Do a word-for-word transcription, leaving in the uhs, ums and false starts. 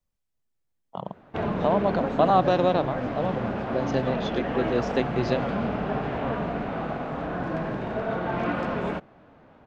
Tamam. Tamam bakalım. Bana haber ver ama. Tamam mı? Ben seni sürekli destekleyeceğim.